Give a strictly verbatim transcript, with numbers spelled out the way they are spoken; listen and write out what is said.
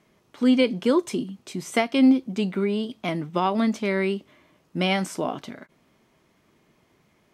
pleaded guilty to second-degree and voluntary manslaughter.